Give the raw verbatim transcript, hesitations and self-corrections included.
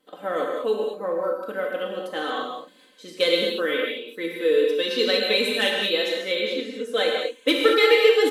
her her work put her up in a hotel. She's getting free free foods, but she like FaceTimed me yesterday. She's just like, they forget to give